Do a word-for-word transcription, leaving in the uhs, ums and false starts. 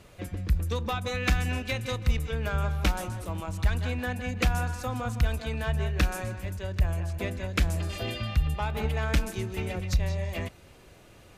To Babylon, ghetto people now fight. Some are skanking at the dark, some are skanking at the light. Ghetto dance, ghetto dance. Babylon, give me a chance.